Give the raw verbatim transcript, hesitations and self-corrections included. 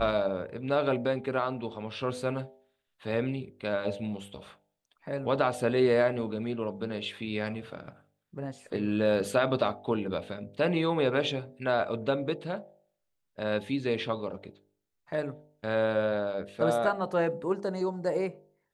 آه ابنها غلبان كده عنده خمستاشر سنة، فاهمني، كاسمه مصطفى. حلو. واد عسلية يعني وجميل وربنا يشفيه يعني. ف ربنا يشفيه. صعبت على الكل بقى، فاهم. تاني يوم يا باشا احنا قدام بيتها آه في زي شجرة كده. حلو. آه ف... طب استنى، طيب تقول تاني يوم ده ايه؟